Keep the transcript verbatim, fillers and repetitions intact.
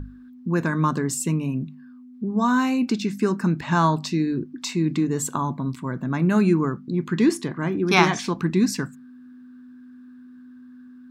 with our mothers singing. Why did you feel compelled to to do this album for them? I know you were you produced it, right? You were yes. the actual producer.